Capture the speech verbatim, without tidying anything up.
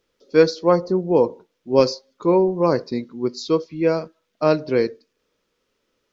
First writing work was co-writing with Sophia Aldred.